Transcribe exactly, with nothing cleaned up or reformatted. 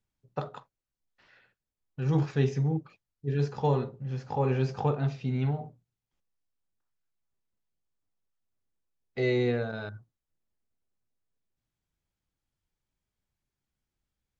tac, j'ouvre Facebook et je scrolle, je scrolle, je scrolle infiniment. Et, euh,